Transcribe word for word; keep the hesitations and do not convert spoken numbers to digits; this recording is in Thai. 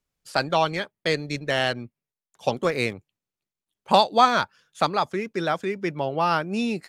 สันดอนเนี้ยเป็นดินแดนของตัวเองเพราะว่าสำหรับฟิลิปปินส์แล้วฟิลิปปินส์มองว่านี่